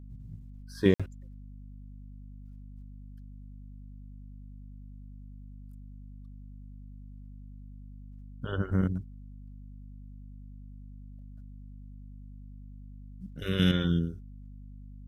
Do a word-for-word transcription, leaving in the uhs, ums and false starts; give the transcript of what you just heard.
Sì. Mh-mh. Mh.